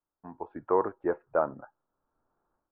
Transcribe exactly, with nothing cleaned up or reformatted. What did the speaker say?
Compositor Jeff Dunn.